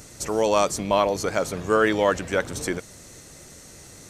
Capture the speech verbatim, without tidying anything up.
to roll out some models that have some very large objectives to them.